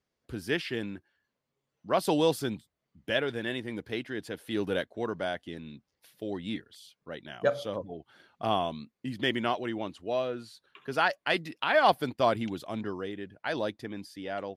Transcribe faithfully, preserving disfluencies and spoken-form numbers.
position, Russell Wilson's better than anything the Patriots have fielded at quarterback in four years right now. Yep. So um, he's maybe not what he once was, because I, I, I often thought he was underrated. I liked him in Seattle.